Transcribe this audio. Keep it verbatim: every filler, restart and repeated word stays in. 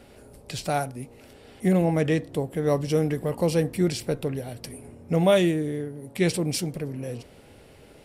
testardi. Io non ho mai detto che avevo bisogno di qualcosa in più rispetto agli altri. Non ho mai chiesto nessun privilegio.